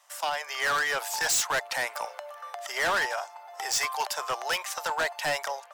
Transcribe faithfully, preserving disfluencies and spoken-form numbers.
Find the area of this rectangle. The area is equal to the length of the rectangle